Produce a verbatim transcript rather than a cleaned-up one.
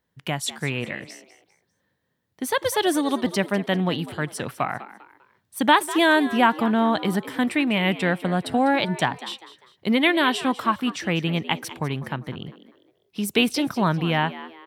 guest creators. This episode is a little bit different than what you've heard so far. Sebastian Diacono is a country manager for Latour and Dutch, an international coffee trading and exporting company. He's based in Colombia,